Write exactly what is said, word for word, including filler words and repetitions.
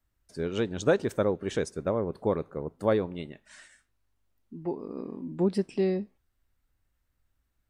Женя, ждать ли второго пришествия? Давай вот коротко, вот твое мнение. Б- будет ли...